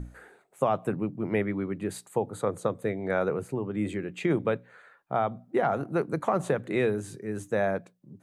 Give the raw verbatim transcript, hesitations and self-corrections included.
thought that we, we, maybe we would just focus on something uh, that was a little bit easier to chew. But uh, yeah, the, the concept is, is that